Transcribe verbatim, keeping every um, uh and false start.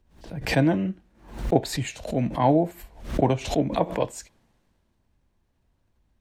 Erkennen, ob sie stromauf- oder stromabwärts geht.